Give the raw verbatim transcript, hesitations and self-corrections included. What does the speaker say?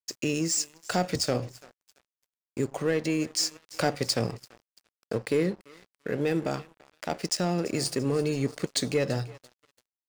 is capital. You credit capital. Okay? Remember, capital is the money you put together